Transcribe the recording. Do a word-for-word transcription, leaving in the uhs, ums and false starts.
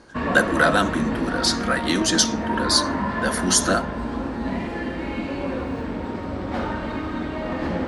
decorada amb pintures, relleus i escultures de fusta.